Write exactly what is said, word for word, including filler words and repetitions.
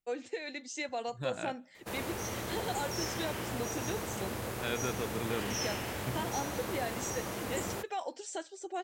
LoL'de öyle bir şey var. Hatta sen benim arkadaşımı yapmışsın, hatırlıyor musun? Evet evet hatırlıyorum. Ha, anladım yani işte. Ya şimdi ben otur saçma sapan